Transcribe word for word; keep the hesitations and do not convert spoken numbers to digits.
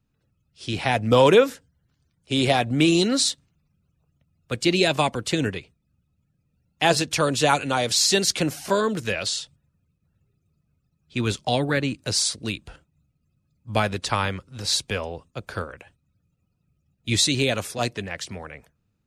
He had motive. He had means. But did he have opportunity? As it turns out, and I have since confirmed this, he was already asleep by the time the spill occurred. You see, he had a flight the next morning.